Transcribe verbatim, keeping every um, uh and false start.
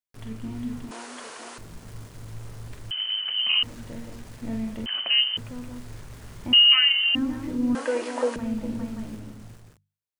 Again.